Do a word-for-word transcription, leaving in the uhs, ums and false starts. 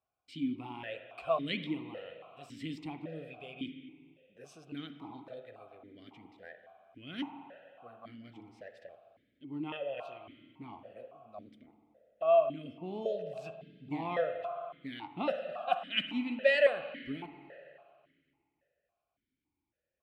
To you by Caligula. This is his type of movie, baby. This is not the Hulk Hogan movie we're watching tonight. What? We're watching the sex tape. We're not watching. No. No, it's fine. Oh, no holds barred. Yeah. Even better. Bro.